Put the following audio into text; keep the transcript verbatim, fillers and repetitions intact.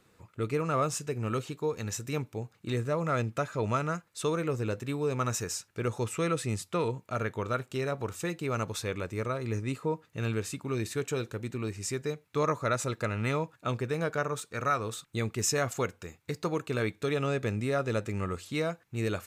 lo que era un avance tecnológico en ese tiempo y les daba una ventaja humana sobre los de la tribu de Manasés. Pero Josué los instó a recordar que era por fe que iban a poseer la tierra y les dijo en el versículo dieciocho del capítulo diecisiete: tú arrojarás al cananeo aunque tenga carros errados y aunque sea fuerte. Esto porque la victoria no dependía de la tecnología ni de la